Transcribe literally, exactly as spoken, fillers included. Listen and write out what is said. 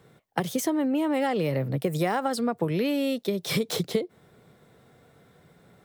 αρχίσαμε μία μεγάλη έρευνα και διάβασμα πολύ και και και και.